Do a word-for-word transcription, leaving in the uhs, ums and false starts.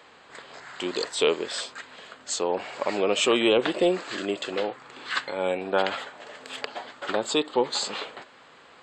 do that service. So I'm gonna show you everything you need to know, and uh, that's it, folks.